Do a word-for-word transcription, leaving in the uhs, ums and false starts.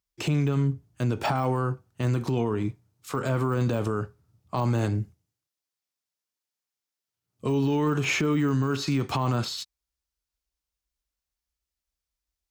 kingdom, and the power, and the glory, forever and ever. Amen. O Lord, show your mercy upon us.